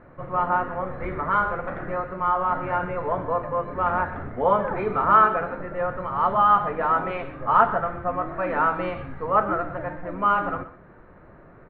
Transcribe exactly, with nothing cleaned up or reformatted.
स्वाहा ओम श्री महागणपति देवतम आवाहयामि ओम भूर्भुवः स्वाहा ओम श्री महागणपति देवतम आवाहयामि आसनं समर्पयामि सुवर्णरत्नकसिंहासनं